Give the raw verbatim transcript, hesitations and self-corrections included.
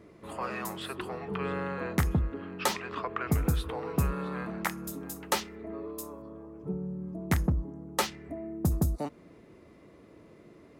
Croyais on s'est trompé, je voulais te rappeler mais laisse tomber.